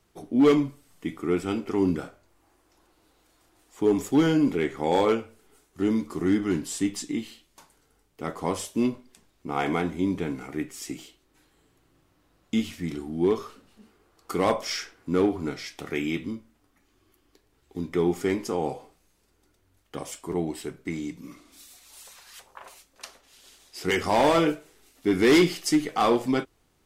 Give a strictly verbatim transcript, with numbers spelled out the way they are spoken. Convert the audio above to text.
oben, die größeren drunter. Vorm vollen Regal rüm grübelnd sitz ich, da kosten nei mein Hintern ritzig. Ich will hoch, grabsch noch ne Streben, und da fängt's an, das große Beben. Das Regal bewegt sich auf mir,